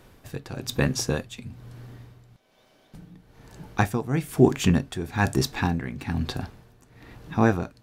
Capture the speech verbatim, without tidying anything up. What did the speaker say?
effort I'd spent searching. I felt very fortunate to have had this panda encounter. However,